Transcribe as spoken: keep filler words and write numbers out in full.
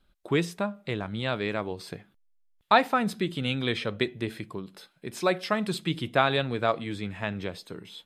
Questa è la mia vera voce. I find speaking English a bit difficult. It's like trying to speak Italian without using hand gestures.